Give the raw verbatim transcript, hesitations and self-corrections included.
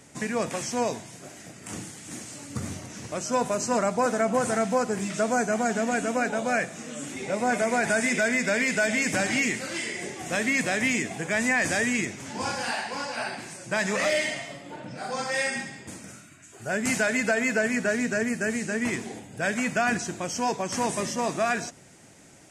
Вперед, пошел. Пошел, пошел, работа, работа, работа. Давай, давай, давай, давай, давай. Давай, давай, дави, дави, дави, дави, дави. Дави, дави, догоняй, дави. Да, не... Дави, дави, дави, дави, дави, дави, дави, дави. Дави дальше, пошел, пошел, пошел, дальше.